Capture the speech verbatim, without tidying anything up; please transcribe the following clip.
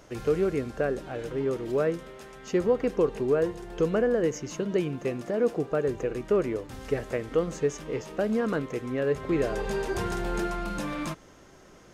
territorio oriental al río Uruguay llevó a que Portugal tomara la decisión de intentar ocupar el territorio, que hasta entonces España mantenía descuidado.